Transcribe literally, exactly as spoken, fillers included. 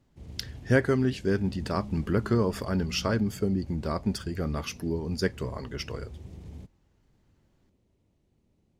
Herkömmlich werden die Datenblöcke auf einem scheibenförmigen Datenträger nach Spur und Sektor angesteuert.